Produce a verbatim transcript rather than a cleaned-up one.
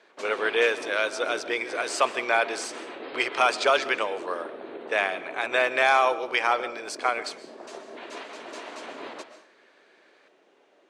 whatever it is, as as being as something that is we pass judgment over then. And then now what we have in this kind of